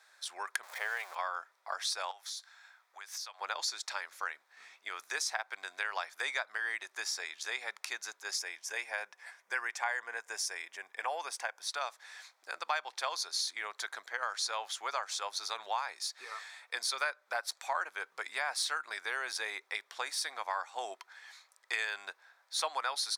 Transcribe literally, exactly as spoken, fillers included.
is we're comparing our ourselves with someone else's time frame. You know, this happened in their life. They got married at this age. They had kids at this age. They had their retirement at this age, and, and all this type of stuff. And the Bible tells us, you know, to compare ourselves with ourselves is unwise. Yeah. And so that that's part of it. But yeah, certainly there is a, a placing of our hope in someone else's